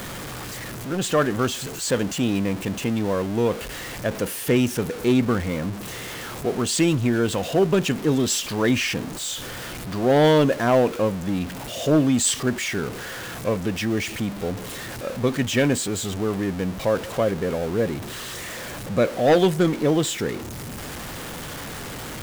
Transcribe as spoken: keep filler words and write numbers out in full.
We're going to start at verse seventeen and continue our look at the faith of Abraham. What we're seeing here is a whole bunch of illustrations drawn out of the Holy Scripture of the Jewish people. Uh, Book of Genesis is where we've been parked quite a bit already. But all of them illustrate